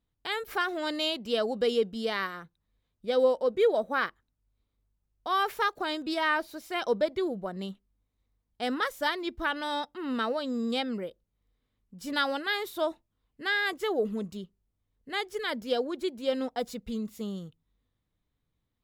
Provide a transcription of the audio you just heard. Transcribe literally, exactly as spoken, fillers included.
Ɛmfa ho ne deɛ wobɛyɛ biara. Yɛwɔ obi wɔ hɔ a ɔrefa kwan biara so sɛ obɛdi wo bɔne. Ɛmma saa nnipa no mma wonyɛ mmerɛ. Gyina wo nan so na gye wo ho di, na gyina deɛ wogye die no akyi pintinn.